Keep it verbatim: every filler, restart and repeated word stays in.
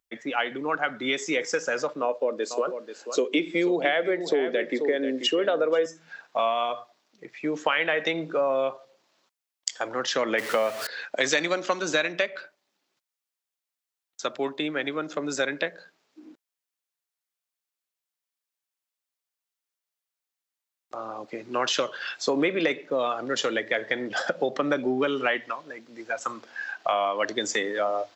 See, I do not have D S C access as of now for this, one. For this one. So if you so have if it, you so have that it, you so can that you show can it. Otherwise, uh, if you find, I think, uh, I'm not sure, like, uh, is anyone from the Zerentech support team? Anyone from the Zerentech? Uh, okay, not sure. So maybe like, uh, I'm not sure, like I can open the Google right now. Like these are some, uh, what you can say, uh,